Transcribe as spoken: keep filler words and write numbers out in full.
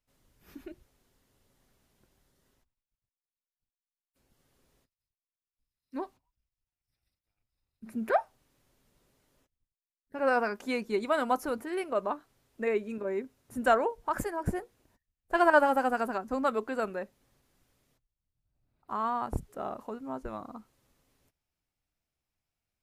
어? 진짜? 잠깐, 잠깐, 잠깐, 기회, 기회. 이번에 못 맞추면 틀린 거다. 내가 이긴 거임. 진짜로? 확신, 확신? 잠깐, 잠깐, 잠깐, 잠깐, 잠깐, 잠깐. 정답 몇 글자인데? 아, 진짜. 거짓말 하지 마.